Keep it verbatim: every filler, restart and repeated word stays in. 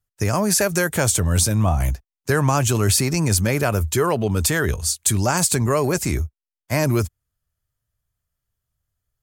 they always have their customers in mind. Their modular seating is made out of durable materials to last and grow with you. And with